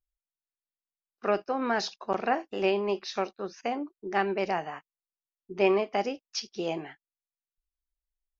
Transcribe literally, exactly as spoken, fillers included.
Protomaskorra lehenik sortu zen ganbera da, denetarik txikiena.